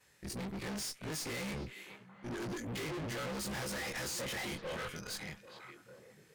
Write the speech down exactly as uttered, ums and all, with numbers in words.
It's new because this game, the, the gaming journalism has a, has such a hate motor for this game.